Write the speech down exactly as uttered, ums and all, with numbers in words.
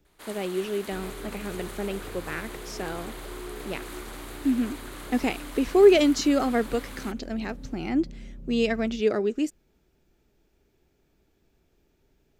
Because I usually don't, like I haven't been friending people back, so yeah. Mm-hmm. Okay, before we get into all of our book content that we have planned, we are going to do our weekly